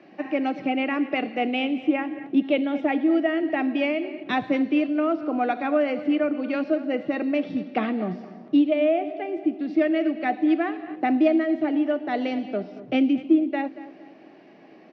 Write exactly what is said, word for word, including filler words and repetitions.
que nos generan pertenencia y que nos ayudan también a sentirnos, como lo acabo de decir, orgullosos de ser mexicanos. Y de esta institución educativa también han salido talentos en distintas